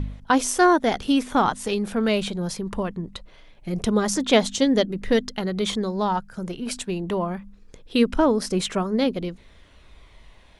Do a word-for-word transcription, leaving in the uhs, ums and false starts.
I saw that he thought the information was important, and to my suggestion that we put an additional lock on the east wing door, he opposed a strong negative.